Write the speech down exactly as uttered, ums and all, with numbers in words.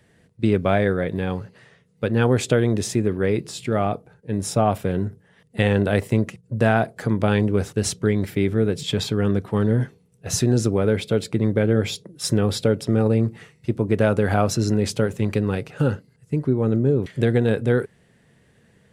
be a buyer right now. But now we're starting to see the rates drop and soften. And I think that combined with the spring fever that's just around the corner, as soon as the weather starts getting better, s- snow starts melting, people get out of their houses and they start thinking like, huh, I think we want to move. They're going to, they're,